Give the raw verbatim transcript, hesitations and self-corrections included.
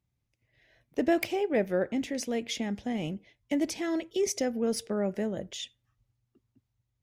The Bouquet River enters Lake Champlain in the town east of Willsboro Village.